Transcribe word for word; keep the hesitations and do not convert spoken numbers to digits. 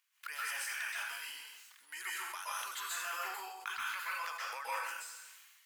प्रयास गरेर पनि मेरो पाल्तु जनावरको आक्रमणता बढ्न